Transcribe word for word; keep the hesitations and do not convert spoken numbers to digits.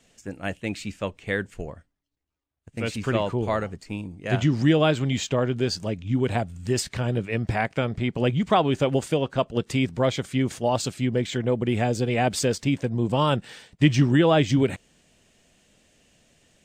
and I think she felt cared for. I think That's she felt cool. part of a team. Yeah. Did you realize when you started this, like, you would have this kind of impact on people? Like, you probably thought, we'll fill a couple of teeth, brush a few, floss a few, make sure nobody has any abscessed teeth and move on. Did you realize you would